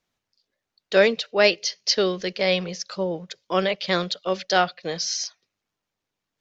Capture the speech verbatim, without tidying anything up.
Don't wait till the game is called, on account of darkness.